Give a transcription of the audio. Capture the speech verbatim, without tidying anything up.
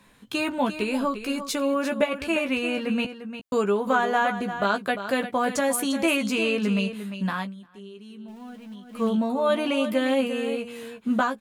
के मोटे होके चोर बैठे रेल में, चोरों वाला डिब्बा कटकर पहुंचा सीधे जेल में। नानी तेरी मोरनी को मोर ले गए, बाकी